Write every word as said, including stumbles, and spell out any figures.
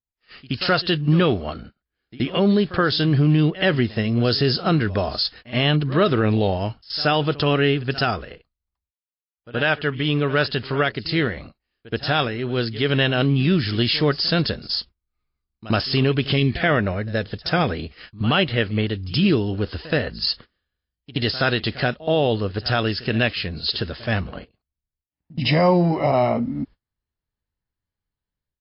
He trusted no one. The only person who knew everything was his underboss and brother-in-law, Salvatore Vitali. But after being arrested for racketeering, Vitali was given an unusually short sentence. Massino became paranoid that Vitali might have made a deal with the feds. He decided to cut all of Vitali's connections to the family. Joe, uh,